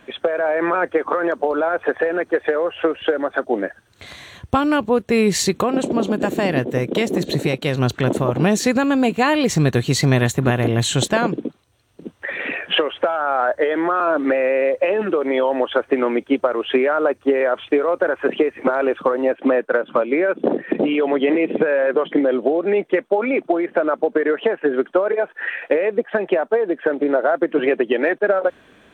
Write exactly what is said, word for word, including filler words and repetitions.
Καλησπέρα Έμα και χρόνια πολλά σε σένα και σε όσους μας ακούνε. Πάνω από τις εικόνες που μας μεταφέρατε και στις ψηφιακές μας πλατφόρμες, είδαμε μεγάλη συμμετοχή σήμερα στην παρέλαση, σωστά? Σωστά, Έμα, με έντονη όμως αστυνομική παρουσία, αλλά και αυστηρότερα σε σχέση με άλλες χρονιές μέτρα ασφαλείας. Οι ομογενείς εδώ στη Μελβούρνη και πολλοί που ήρθαν από περιοχές της Βικτόριας έδειξαν και απέδειξαν την αγάπη τους για τα γενέτερα,